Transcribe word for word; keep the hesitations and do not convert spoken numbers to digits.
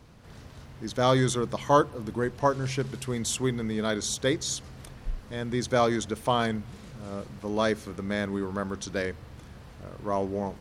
These values are at the heart of the great partnership between Sweden and the United States, and these values define uh, the life of the man we remember today, uh, Raoul Wallenberg.